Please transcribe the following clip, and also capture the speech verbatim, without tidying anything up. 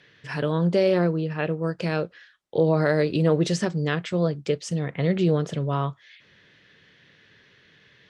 we've had a long day or we've had a workout, or, you know, we just have natural like dips in our energy once in a while.